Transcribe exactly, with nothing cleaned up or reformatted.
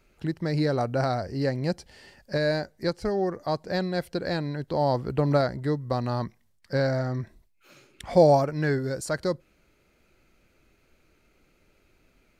lite med hela det här gänget. Eh, jag tror att en efter en av de där gubbarna eh, har nu sagt upp